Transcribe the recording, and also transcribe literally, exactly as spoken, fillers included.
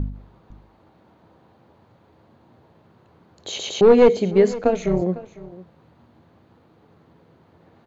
Чего я тебе скажу?